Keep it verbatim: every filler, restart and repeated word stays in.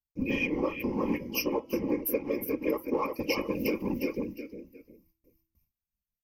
Gli immagini sono tendenzialmente più acquatici del genere.